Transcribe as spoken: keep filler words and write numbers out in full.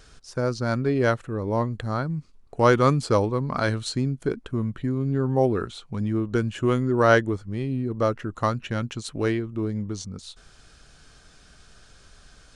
says Andy after a long time. Quite unseldom I have seen fit to impugn your molars, when you have been chewing the rag with me about your conscientious way of doing business.